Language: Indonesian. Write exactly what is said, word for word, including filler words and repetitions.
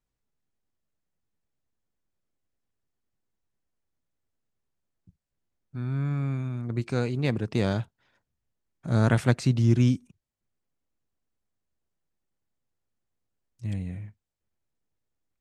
Hmm, lebih ke ini ya berarti ya, eh, refleksi diri. Ya, ya.